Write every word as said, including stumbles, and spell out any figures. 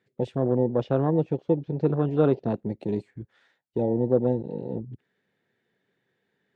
Başıma bunu başarmam da çok zor. Bütün telefoncuları ikna etmek gerekiyor. Ya onu da ben, eee